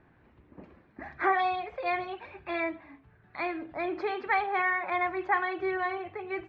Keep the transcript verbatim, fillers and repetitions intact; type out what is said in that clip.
Hi, my name is Sammy, and I I change my hair, and every time I do, I think it's